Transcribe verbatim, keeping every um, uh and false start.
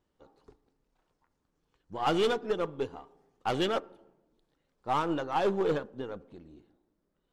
वाज़िनत ले रब्बिहा, अज़िनत कान लगाए हुए है अपने रब के लिए,